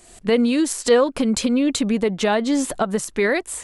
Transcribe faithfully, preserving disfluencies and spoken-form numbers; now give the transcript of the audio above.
Then you still continue to be the judges of the spirits?